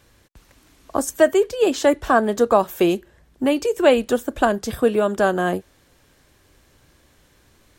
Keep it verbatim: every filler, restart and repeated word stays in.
Os fyddi di eisiau paned o goffi, wnei di ddweud wrth y plant i chwilio amdana i.